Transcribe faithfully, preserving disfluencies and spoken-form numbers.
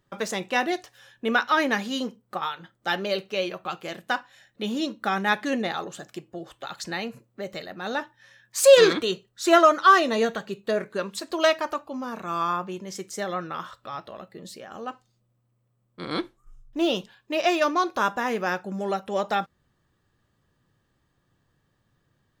pesen kädet, niin mä aina hinkkaan, tai melkein joka kerta, niin hinkkaan nämä kynnealusetkin puhtaaksi näin vetelemällä. Silti mm. siellä on aina jotakin törkyä, mutta se tulee, kato kun mä raavin, niin sitten siellä on nahkaa tuolla kynsiä alla. Mm. Niin, niin ei ole montaa päivää, kun mulla tuota